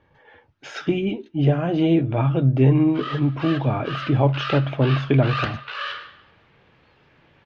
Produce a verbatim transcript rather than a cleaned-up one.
Sri Jayewardenepura ist die Hauptstadt von Sri Lanka.